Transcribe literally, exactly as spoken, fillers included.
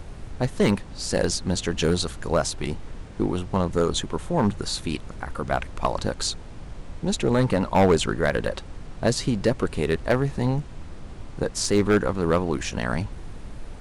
I think, says Mister Joseph Gillespie, who was one of those who performed this feat of acrobatic politics, Mister Lincoln always regretted it, as he deprecated everything that savored of the revolutionary.